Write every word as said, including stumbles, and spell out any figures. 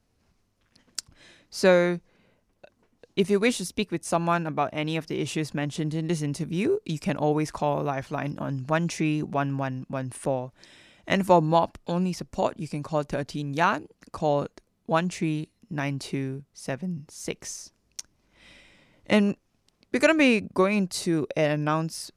So if you wish to speak with someone about any of the issues mentioned in this interview, you can always call Lifeline on one three one one one four. And for mob-only support, you can call thirteen Yarn, call one three nine two seven six. And we're going to be going to an announce